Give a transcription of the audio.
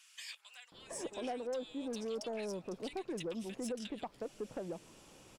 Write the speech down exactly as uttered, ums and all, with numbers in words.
On a le droit aussi de jouer autant, on peut construire les hommes, donc égalité parfaite, c'est très bien.